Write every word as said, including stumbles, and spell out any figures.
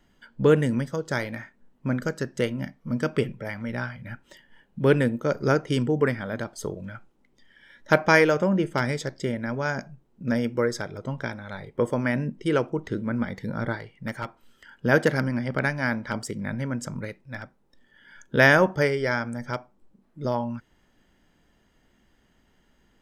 เบอร์หนึ่งไม่เข้าใจนะมันก็จะเจ๊งอ่ะมันก็เปลี่ยนแปลงไม่ได้นะเบอร์หนึ่งก็แล้วทีมผู้บริหารระดับสูงนะถัดไปเราต้อง define ให้ชัดเจนนะว่าในบริษัทเราต้องการอะไร performance ที่เราพูดถึงมันหมายถึงอะไรนะครับแล้วจะทำยังไงให้พนักงานทำสิ่งนั้นให้มันสำเร็จนะครับแล้วพยายามนะครับลอง